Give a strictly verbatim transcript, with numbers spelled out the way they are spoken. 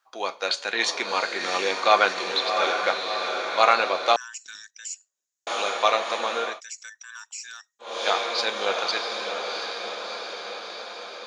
puhua tästä riskimarginaalien kaventumisesta, eli paraneva talouskehitys tulee parantamaan yritysten tuloksia ja sen myötä sitten